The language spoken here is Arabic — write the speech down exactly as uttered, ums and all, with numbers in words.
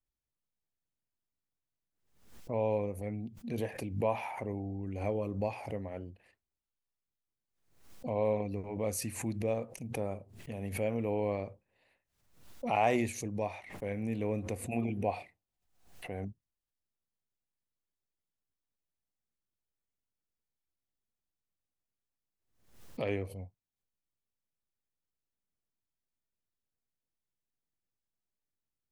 اه فاهم، ريحة البحر والهواء البحر مع ال... اه اللي هو بقى سي فود بقى انت، يعني فاهم اللي هو عايش في البحر، فاهمني اللي هو انت في مود البحر. فاهم. ايوه فاهم.